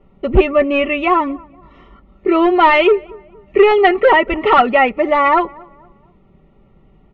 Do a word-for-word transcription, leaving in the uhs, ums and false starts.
จะพิมพ์วันนี้หรือยังรู้ไหมเรื่องนั้นกลายเป็นข่าวใหญ่ไปแล้ว